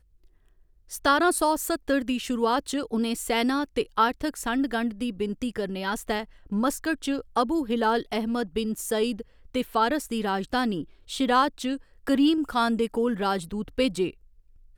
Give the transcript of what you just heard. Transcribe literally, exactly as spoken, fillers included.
सतारां सौ सत्तर दी शुरुआत च उ'नें सैना ते आर्थिक संढ गंढ दी विनती करने आस्तै मस्कट च अबू हिलाल अहमद बिन सईद ते फारस दी राजधानी, शिराज च करीम खान दे कोल राजदूत भेजे।